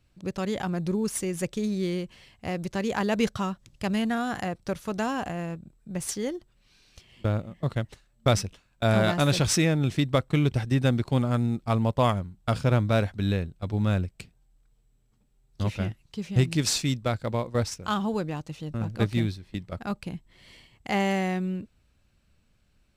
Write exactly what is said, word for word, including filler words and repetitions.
بطريقة مدروسة ذكية بطريقة لبقة كمان بترفضها باسيل؟ ب... أوكي باسل آه أنا شخصيا الفيدباك كله تحديدا بيكون عن على المطاعم. آخرها امبارح بالليل أبو مالك. كيف okay. كيف يعني؟ He gives feedback about restaurant. آه هو بيعطي feedback. Uh, reviews و feedback. أوكي.